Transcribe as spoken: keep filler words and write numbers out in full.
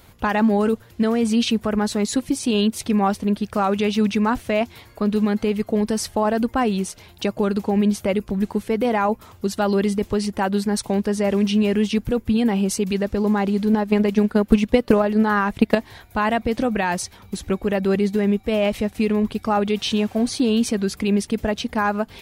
Para Moro, não existem informações suficientes que mostrem que Cláudia agiu de má fé quando manteve contas fora do país. De acordo com o Ministério Público Federal, os valores depositados nas contas eram dinheiros de propina recebida pelo marido na venda de um campo de petróleo na África para a Petrobras. Os procuradores do M P F afirmam que Cláudia tinha consciência dos crimes que praticava